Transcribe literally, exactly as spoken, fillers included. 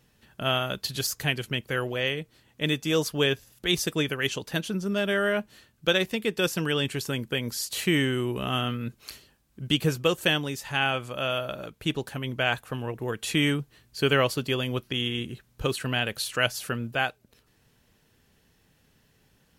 uh, to just kind of make their way. And it deals with basically the racial tensions in that era. But I think it does some really interesting things, too, um, because both families have uh, people coming back from World War Two. So they're also dealing with the post-traumatic stress from that.